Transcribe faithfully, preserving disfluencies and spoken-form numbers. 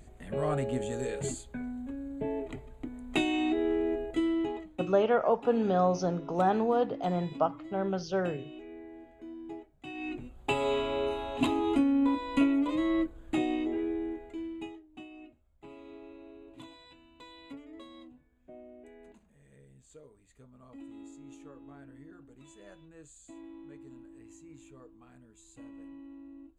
And Ronnie gives you this. Would later open mills in Glenwood and in Buckner, Missouri. So he's coming off the C sharp minor here, but he's adding this, making a C sharp minor seven.